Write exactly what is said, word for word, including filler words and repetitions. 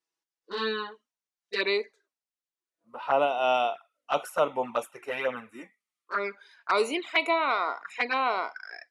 امم يا ريت. بحلقة أكثر بومباستيكية من دي. أيوة. عاوزين حاجة حاجة